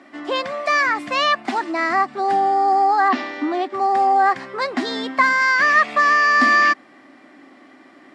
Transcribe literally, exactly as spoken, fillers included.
เห็นหน้าเซฟโคตรน่ากลัวมืดมัวเหมือนผีตา